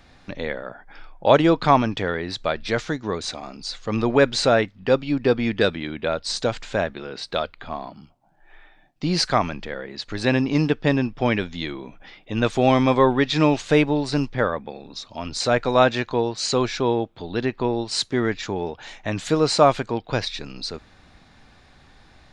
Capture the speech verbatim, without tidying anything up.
Air. Audio commentaries by Jeffrey Grossans from the website w w w dot stuffed fabulous dot com. These commentaries present an independent point of view in the form of original fables and parables on psychological, social, political, spiritual, and philosophical questions of